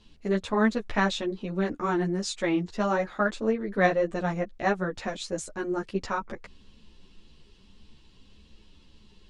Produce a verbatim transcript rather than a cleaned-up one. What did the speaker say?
In a torrent of passion he went on in this strain till I heartily regretted that I had ever touched this unlucky topic.